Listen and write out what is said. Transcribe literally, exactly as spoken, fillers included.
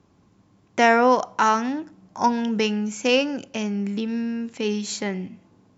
Darrell Ang Ong Beng Seng and Lim Fei Shen